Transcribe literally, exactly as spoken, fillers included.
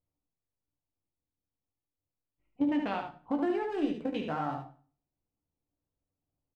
え、なんか、程よい距離が